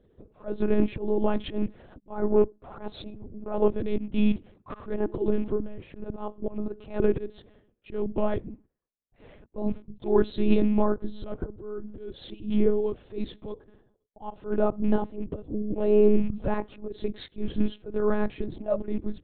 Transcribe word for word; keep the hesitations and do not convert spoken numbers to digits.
presidential election by repressing relevant, indeed critical information about one of the candidates, Joe Biden. Both Dorsey and Mark Zuckerberg, the C E O of Facebook, offered up nothing but lame, vacuous excuses for their actions. Nobody was